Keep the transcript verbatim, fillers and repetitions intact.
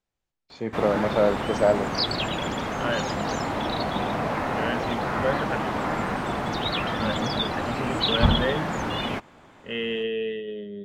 Sí, probemos a ver qué sale. A ver, a ver si puede que salió. A ver, le tengo solo el poder de... Eh,